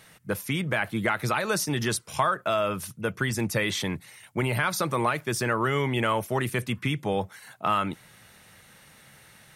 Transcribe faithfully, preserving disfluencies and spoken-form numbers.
the feedback you got, because I listened to just part of the presentation. When you have something like this in a room, you know, forty, fifty people, um,